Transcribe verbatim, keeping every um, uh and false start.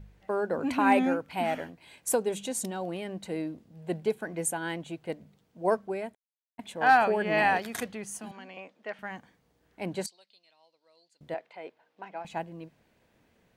leopard or mm-hmm. tiger pattern. So there's just no end to the different designs you could work with. Or oh, coordinate. Yeah, you could do so many different. And just looking at all the rolls of duct tape. My gosh, I didn't even.